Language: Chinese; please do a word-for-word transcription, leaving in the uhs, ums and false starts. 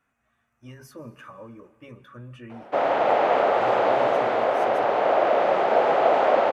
因宋朝有并吞之意。